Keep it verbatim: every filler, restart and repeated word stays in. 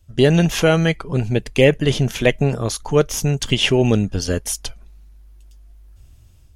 Birnenförmig und mit gelblichen Flecken aus kurzen Trichomen besetzt.